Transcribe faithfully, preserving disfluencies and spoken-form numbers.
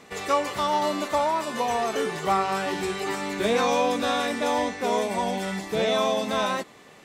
Go on the corner water ride. Stay all night, don't go home. Stay all night.